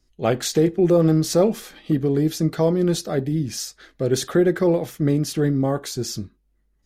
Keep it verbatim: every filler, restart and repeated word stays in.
Like Stapledon himself, he believes in communist ideas, but is critical of mainstream Marxism.